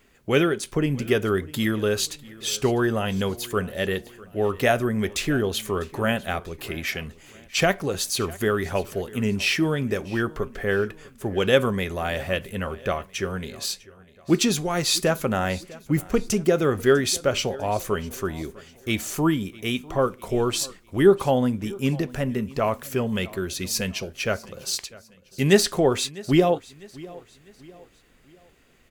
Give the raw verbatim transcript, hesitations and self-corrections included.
Whether it's putting together a gear list, storyline notes for an edit, or gathering materials for a grant application, checklists are very helpful in ensuring that we're prepared for whatever may lie ahead in our doc journeys. Which is why Steph and I, we've put together a very special offering for you, a free eight-part course we're calling the Independent Doc Filmmakers Essential Checklist. In this course, we out...